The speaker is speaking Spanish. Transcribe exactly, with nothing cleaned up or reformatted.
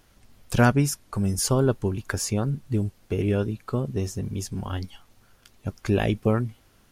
Travis comenzó la publicación de un periódico desde mismo año, la "Claiborne